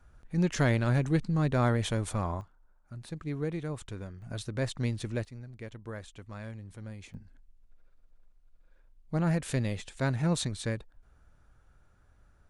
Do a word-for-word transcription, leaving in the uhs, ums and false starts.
In the train I had written my diary so far, and simply read it off to them as the best means of letting them get abreast of my own information. When I had finished, Van Helsing said,